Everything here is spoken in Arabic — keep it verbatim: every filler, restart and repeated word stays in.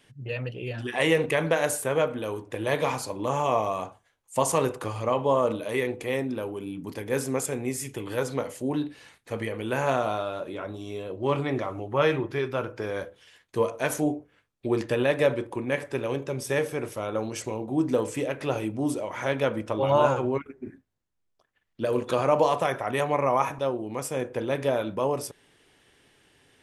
بيعمل ايه يعني؟ لأيا كان بقى السبب، لو التلاجة حصل لها فصلت كهرباء، لأيا كان، لو البوتاجاز مثلا نسيت الغاز مقفول، فبيعمل لها يعني وورنينج على الموبايل وتقدر ت- توقفه. والتلاجة بتكونكت لو انت مسافر، فلو مش موجود، لو في اكل هيبوظ او حاجة بيطلع لها واو. وورنينج. لو الكهرباء قطعت عليها مرة واحدة، ومثلا التلاجة الباور